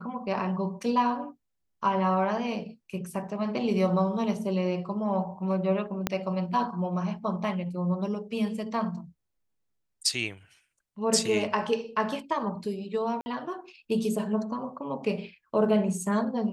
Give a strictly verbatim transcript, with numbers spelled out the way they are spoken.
como que algo clave a la hora de que exactamente el idioma a uno le, se le dé como, como yo lo como te comentaba, como más espontáneo, que uno no lo piense tanto. Sí, Porque sí, aquí, aquí estamos tú y yo hablando y quizás no estamos como que organizando en